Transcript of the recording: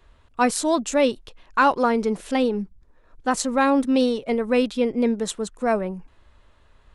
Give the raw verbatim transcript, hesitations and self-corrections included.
I saw Drake, outlined in flame, that around me in a radiant nimbus was growing.